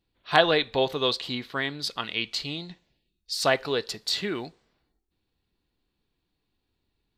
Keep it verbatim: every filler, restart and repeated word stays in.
highlight both of those keyframes on eighteen, cycle it to two,